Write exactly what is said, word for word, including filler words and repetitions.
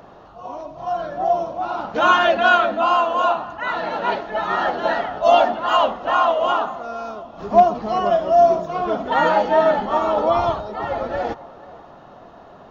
Keine Mauer, keine Straße und auf Dauer. Auf Europa, keine Mauer.